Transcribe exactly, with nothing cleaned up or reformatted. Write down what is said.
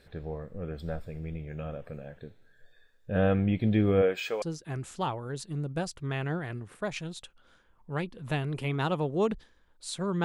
or, or there's nothing, meaning you're not up and active. Um, you can do a show and flowers in the best manner and freshest. Right then came out of a wood Sir